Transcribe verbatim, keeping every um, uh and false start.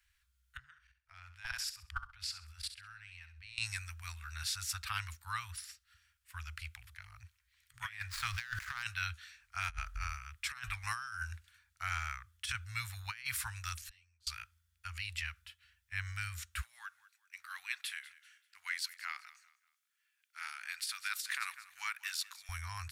Uh, that's the purpose of this journey and being in the wilderness. It's a time of growth for the people of God. Right. And so they're trying to uh, uh, trying to learn uh, to move away from the things of Egypt and move toward and grow into the ways of God. Uh, and so that's kind of what is going on.